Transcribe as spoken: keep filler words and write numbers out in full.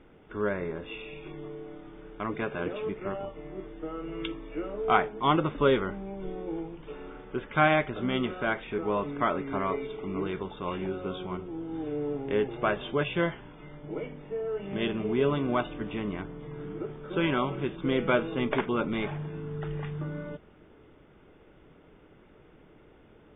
grayish. I don't get that. It should be purple. Alright, on to the flavor. This kayak is manufactured, well, it's partly cut off from the label, so I'll use this one. It's by Swisher, made in Wheeling, West Virginia. So, you know, it's made by the same people that make